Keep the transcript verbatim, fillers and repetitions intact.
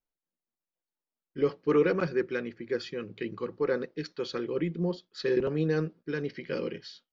Los programas de planificación que incorporan estos algoritmos se denominan planificadores.